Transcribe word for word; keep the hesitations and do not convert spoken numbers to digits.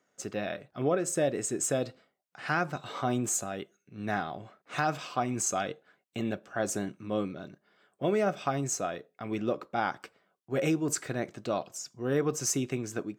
today. And what it said is it said, have hindsight now. Have hindsight in the present moment. When we have hindsight and we look back, we're able to connect the dots. We're able to see things that we